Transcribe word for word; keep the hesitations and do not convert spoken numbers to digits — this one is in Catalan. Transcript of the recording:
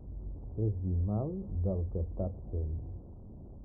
És dir mal del que saps fer.